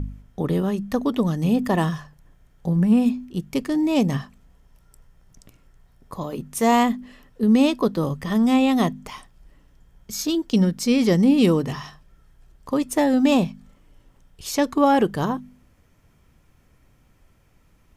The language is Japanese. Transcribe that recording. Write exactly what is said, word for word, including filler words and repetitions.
俺は行ったことがねえからおめえ行ってくんねえな。こいつはうめえことを考えやがった。新規の知恵じゃねえようだ。こいつはうめえ。ひしゃくはあるか？